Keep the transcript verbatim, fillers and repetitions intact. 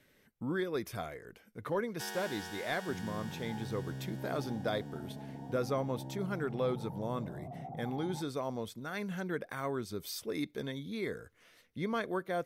Really tired. According to studies, the average mom changes over two thousand diapers, does almost two hundred loads of laundry, and loses almost nine hundred hours of sleep in a year. You might work out